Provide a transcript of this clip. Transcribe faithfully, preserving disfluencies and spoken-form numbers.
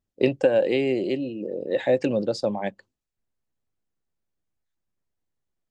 انت ايه ايه ال- إيه حياة المدرسة معاك؟